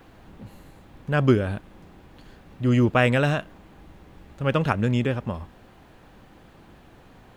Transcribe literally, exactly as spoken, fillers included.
น่าเบื่อฮะอยู่ๆไปงั้นแล้วฮะทำไมต้องถามเรื่องนี้ด้วยครับหมอ